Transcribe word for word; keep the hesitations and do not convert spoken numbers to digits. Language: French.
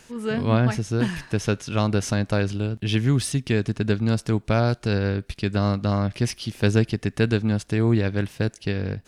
Ouais, ouais. c'est ça. Puis t'as ce genre de synthèse-là. J'ai vu aussi que t'étais devenu ostéopathe, euh, puis que dans, dans qu'est-ce qui faisait que t'étais devenu ostéo, il y avait le fait que